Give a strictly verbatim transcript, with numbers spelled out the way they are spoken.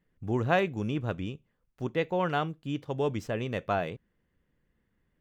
বুঢ়াই গুণি ভাবি পুতেকৰ নাম কি থব বিচাৰি নেপাই